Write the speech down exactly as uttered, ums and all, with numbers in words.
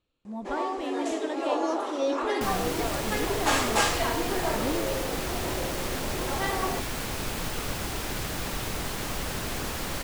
mobile പേയ്മെന്റുകളൊക്കെ